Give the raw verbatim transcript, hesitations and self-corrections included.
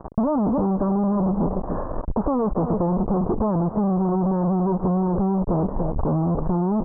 One thing Danny noticed. The forest officer had to take it down as soon as the old man who lived in the nearby dead slept on the scene.